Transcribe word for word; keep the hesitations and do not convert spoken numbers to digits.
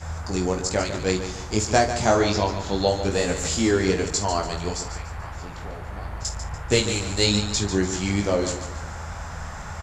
what it's going to be. If that carries on for longer than a period of time, and you're saying roughly twelve months, then you need to review those